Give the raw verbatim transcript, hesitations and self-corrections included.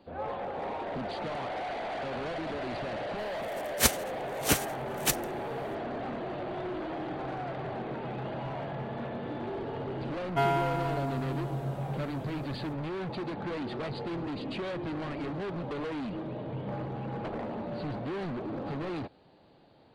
Good start over everybody's head. Four. Plenty going on in the middle. Kevin Peterson new to the crease. West Indies chirping like you wouldn't believe. This is good for me.